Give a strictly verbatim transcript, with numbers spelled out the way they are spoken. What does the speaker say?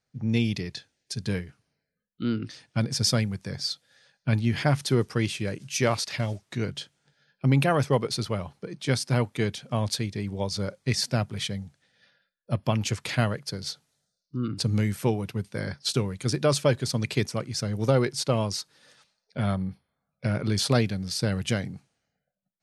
needed to do. Mm. And it's the same with this. And you have to appreciate just how good, I mean, Gareth Roberts as well, but just how good R T D was at establishing a bunch of characters mm. to move forward with their story. Because it does focus on the kids, like you say, although it stars um, uh, Liz Sladen as Sarah Jane.